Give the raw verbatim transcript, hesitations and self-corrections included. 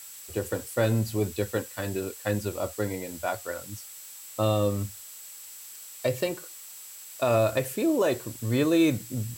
different friends with different kind of kinds of upbringing and backgrounds. Um, I think uh, I feel like really